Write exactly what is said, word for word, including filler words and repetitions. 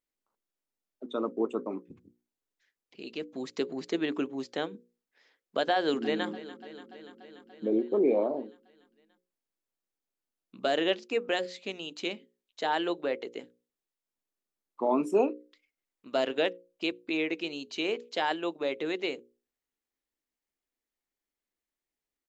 चलो पूछो तुम। ठीक है, पूछते पूछते बिल्कुल पूछते हम, बता जरूर देना। बिल्कुल यार। बरगद के वृक्ष के नीचे चार लोग बैठे थे। कौन से? बरगद के पेड़ के नीचे चार लोग बैठे हुए थे।